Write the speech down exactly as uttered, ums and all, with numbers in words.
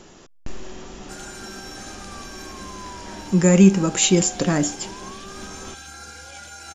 Горит вообще страсть.